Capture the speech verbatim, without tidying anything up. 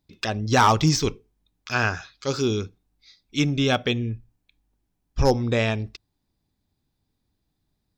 กันยาวที่สุดอ่าก็คืออินเดียเป็นพรมแดน